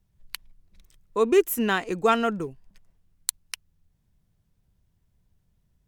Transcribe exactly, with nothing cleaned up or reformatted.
Obi tsena egua no do.